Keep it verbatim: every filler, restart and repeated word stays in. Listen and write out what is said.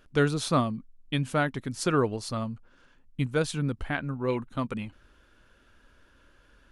There's a sum, in fact a considerable sum, invested in the Patent Road Company.